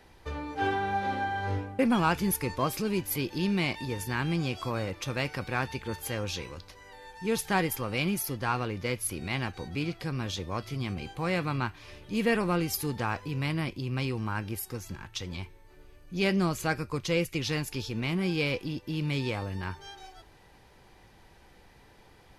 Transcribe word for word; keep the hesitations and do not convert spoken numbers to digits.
Prema latinskoj poslovici, ime je znamenje koje čoveka prati kroz ceo život. Još stari Sloveni su davali deci imena po biljkama, životinjama i pojavama i verovali su da imena imaju magijsko značenje. Jedno od svakako čestih ženskih imena je i ime Jelena.